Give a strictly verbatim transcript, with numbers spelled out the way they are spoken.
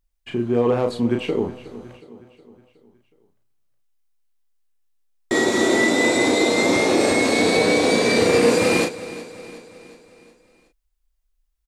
should be able to have some good show.